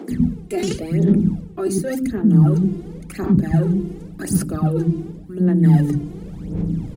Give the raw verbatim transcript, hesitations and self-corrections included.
Gellir, oesoedd canol, capel, ysgol, mlynedd.